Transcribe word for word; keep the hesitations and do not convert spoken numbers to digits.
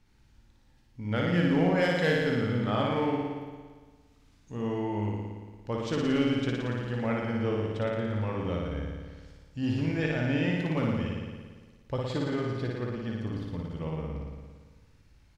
ನನಗೆ ನೋವು ಯಾಕೆ ಆಯ್ತಂದರೆ, ನಾನು ಪಕ್ಷ ವಿರೋಧಿ ಚಟುವಟಿಕೆ ಮಾಡಿದ್ದವರು ಚಾಟನೆ ಮಾಡುವುದಾದರೆ ಈ ಹಿಂದೆ ಅನೇಕ ಮಂದಿ ಪಕ್ಷ ವಿರೋಧಿ ಚಟುವಟಿಕೆಯನ್ನು ತೊಡಗಿಸ್ಕೊಂಡಿದ್ರು ಅವರನ್ನು.